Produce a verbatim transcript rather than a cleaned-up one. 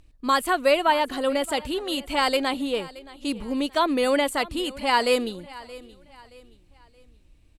माझा वेळ वाया घालवण्यासाठी मी इथे आले नाहीये. ही भूमिका मिळवण्यासाठी इथे आलेय मी.